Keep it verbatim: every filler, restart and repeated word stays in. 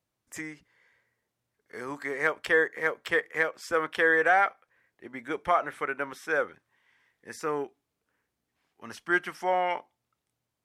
who can help carry help help seven carry it out. They'd be good partners for the number seven. And so, on the spiritual form,